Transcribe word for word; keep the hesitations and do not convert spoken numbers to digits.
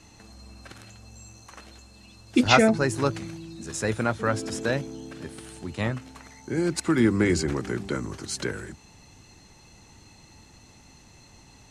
So how's the place looking? Is it safe enough for us to stay, if we can? It's pretty amazing what they've done with this dairy.